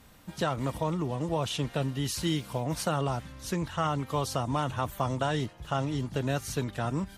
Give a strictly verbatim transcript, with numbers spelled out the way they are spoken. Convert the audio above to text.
จากนครหลวงวอชิงตันดีซีของสหรัฐซึ่งท่านก็สามารถรับฟังได้ทางอินเทอร์เน็ตเช่นกัน